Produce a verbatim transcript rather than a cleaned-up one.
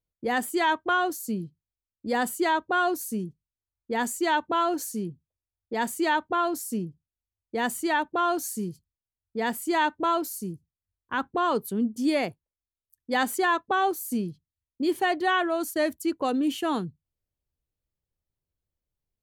yà sí apá òsì, yà sí apá òsì, yà sí apá òsì, yà sí apá òsì, yà sí apá òsì, yà sí apá òsì, apá ọ̀tún díẹ̀, yà sí apá òsì ní Federal Road Safety Commission.